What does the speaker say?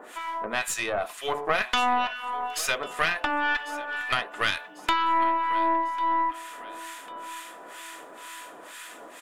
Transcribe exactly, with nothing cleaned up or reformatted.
And that's the uh, fourth fret, seventh fret, ninth fret.